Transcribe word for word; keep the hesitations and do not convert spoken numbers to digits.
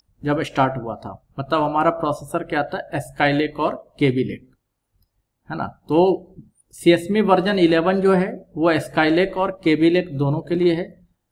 जब स्टार्ट हुआ था, मतलब हमारा प्रोसेसर क्या था, स्काईलेक और केवी लेक, है ना। तो C S M E version eleven जो है वो स्काईलेक और केवी लेक दोनों के लिए है,